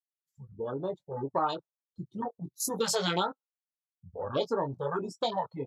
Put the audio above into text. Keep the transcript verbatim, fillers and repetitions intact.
Football match पळोवपाक कितलो उत्सूक आसा जाणा. बरोच रंगतलो दिसता म्हाका.